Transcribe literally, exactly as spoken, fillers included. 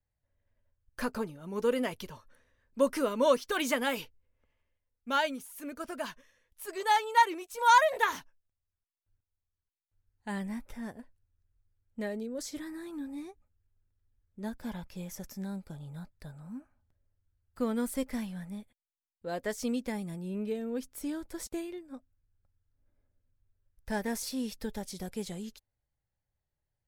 過去には戻れないけど、僕はもう一人じゃない。前に進むことが償いになる道もあるんだ。あなた、何も知らないのね。だから警察なんかになったの？この世界はね、私みたいな人間を必要としているの。正しい人たちだけじゃ生き